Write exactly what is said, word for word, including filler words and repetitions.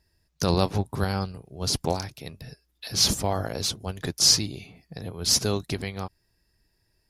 The level ground was blackened as far as one could see, and it was still giving off